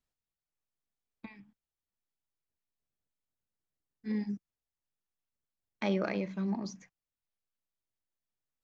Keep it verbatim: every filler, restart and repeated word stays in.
مم. مم. ايوه ايوه فاهمه قصدك.